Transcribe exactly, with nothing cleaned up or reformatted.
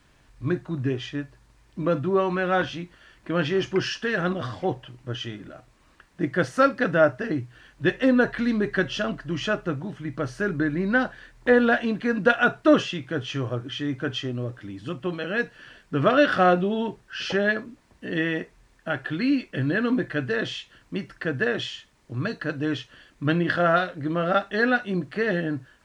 מקודשת. מדוע אומר רש"י? כיוון שיש פה שתי הנחות בשאלה. דקסל כדעתי, דאין הכלי מקדשם קדושת הגוף להיפסל בלינה, אלא אם כן דעתו שיקדשנו הכלי. זאת אומרת, דבר אחד הוא שהכלי איננו מקדש, מתקדש או מקדש, מניחה הגמרא, אלא אם כן